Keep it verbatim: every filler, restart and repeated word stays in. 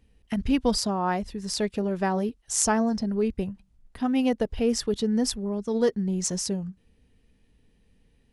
And people saw I through the circular valley, silent and weeping, coming at the pace which in this world the litanies assume.